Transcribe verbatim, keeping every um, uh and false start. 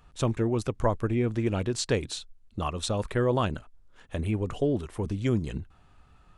Sumter was the property of the United States, not of South Carolina, and he would hold it for the Union.